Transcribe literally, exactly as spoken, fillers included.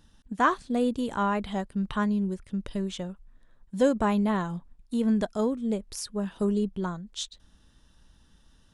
That lady eyed her companion with composure, though by now even the old lips were wholly blanched.